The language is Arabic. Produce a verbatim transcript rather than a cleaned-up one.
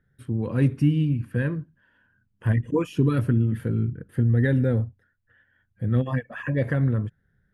واي تي، فاهم؟ هيخشوا بقى في ال- في ال- في المجال ده، ان هو هيبقى حاجه كامله.